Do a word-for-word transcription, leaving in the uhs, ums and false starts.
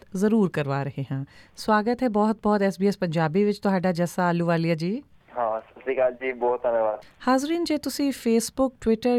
ਜ਼ਰੂਰ ਕਰਵਾ ਰਹੇ ਹਾਂ। ਸਵਾਗਤ ਹੈ ਬਹੁਤ ਬਹੁਤ ਐਸ ਬੀ ਐਸ ਪੰਜਾਬੀ ਵਿੱਚ ਤੁਹਾਡਾ, ਜੱਸਾ ਆਹਲੂਵਾਲੀਆ ਜੀ। ਹਾਂ, ਸਤਿ ਸ਼੍ਰੀ ਅਕਾਲ ਜੀ, ਬਹੁਤ ਧੰਨਵਾਦ। ਹਾਜ਼ਰੀਨ, ਜੇ ਤੁਸੀਂ ਫੇਸਬੁੱਕ, ਟਵਿੱਟਰ